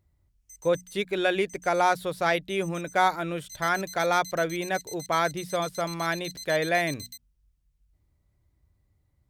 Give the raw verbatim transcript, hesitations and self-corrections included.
कोच्चिक ललित कला सोसायटी हुनका अनुष्ठान कला प्रवीणक उपाधिसँ सम्मानित कयलनि।